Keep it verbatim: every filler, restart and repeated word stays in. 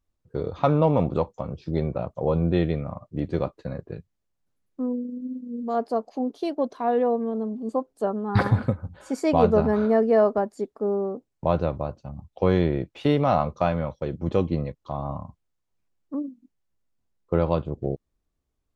그 한 놈은 무조건 죽인다. 약간 원딜이나 미드 같은 애들. 음, 맞아. 궁 키고 달려오면은 무섭잖아. 시식이도 맞아. 면역이어가지고. 맞아, 맞아. 거의 피만 안 까이면 거의 무적이니까. 음, 그래가지고